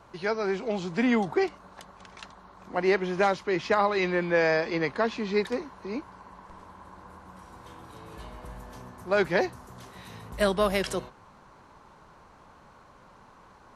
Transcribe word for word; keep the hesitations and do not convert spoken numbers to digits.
Ja, dat is onze driehoek, hè? Maar die hebben ze daar speciaal in een, uh, in een kastje zitten. Zie? Leuk, hè? Elbow heeft op